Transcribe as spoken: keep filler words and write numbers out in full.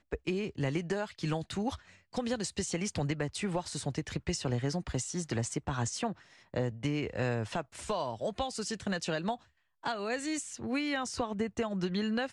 et la laideur qui l'entoure. Combien de spécialistes ont débattu, voire se sont étripés sur les raisons précises de la séparation euh, des euh, Fab Four. On pense aussi très naturellement à Oasis. Oui, un soir d'été en deux mille neuf,